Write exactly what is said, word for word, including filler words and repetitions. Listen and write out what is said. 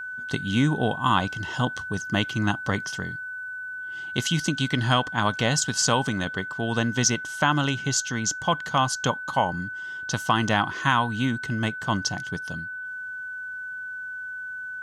that you or I can help with making that breakthrough. If you think you can help our guests with solving their brick wall, then visit family histories podcast dot com to find out how you can make contact with them.